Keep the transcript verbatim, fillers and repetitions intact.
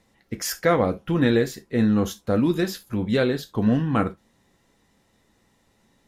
Excava túneles en los taludes fluviales como un martillo.